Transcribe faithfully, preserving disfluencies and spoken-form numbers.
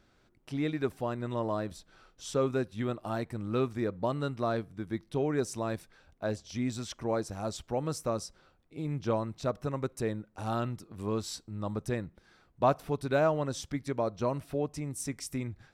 clearly defined in our lives so that you and I can live the abundant life, the victorious life as Jesus Christ has promised us in John chapter number ten and verse number ten. But for today I want to speak to you about John fourteen sixteen